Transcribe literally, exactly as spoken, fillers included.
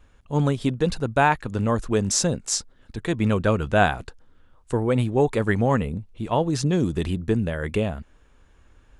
Only he'd been to the back of the north wind since. There could be no doubt of that. For when he woke every morning, he always knew that he'd been there again.